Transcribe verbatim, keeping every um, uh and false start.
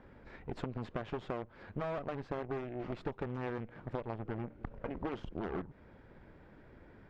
it's something special. So no, like I said, we we stuck in there, and I thought that was brilliant. And it was.